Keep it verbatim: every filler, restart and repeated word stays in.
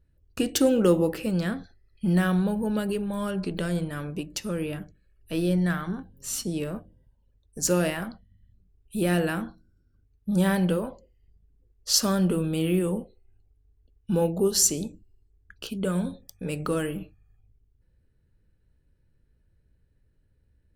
Ki tung lobo Kenya, nam mogo ma gimol gidonyo i nam Victoria aye nam Siyo, Zoya, Yala, Nyando, Sondu Miriu, Mogusi, ki dong Migori.